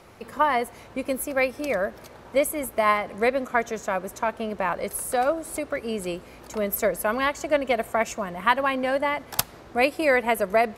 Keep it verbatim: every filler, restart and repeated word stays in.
Because you can see right here, this is that ribbon cartridge I was talking about. It's so super easy to insert. So I'm actually going to get a fresh one. How do I know that? Right here it has a red